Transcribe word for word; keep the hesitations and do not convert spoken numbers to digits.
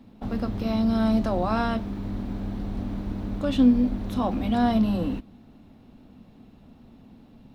ไปกับแกไงแต่ว่าก็ฉันสอบไม่ได้นี่